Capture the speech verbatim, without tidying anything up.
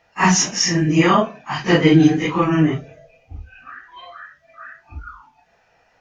ascendió hasta teniente coronel.